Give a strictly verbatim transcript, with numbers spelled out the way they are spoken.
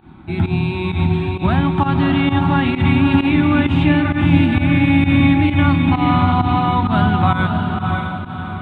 والقدر خيره وشره من الله والبعث